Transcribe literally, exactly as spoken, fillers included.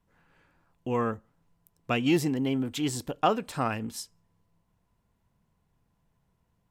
or by using the name of Jesus, but other times